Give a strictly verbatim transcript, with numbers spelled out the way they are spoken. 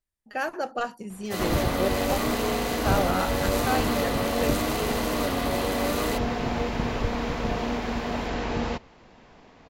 cada partezinha desse corpo está lá a saída do peito.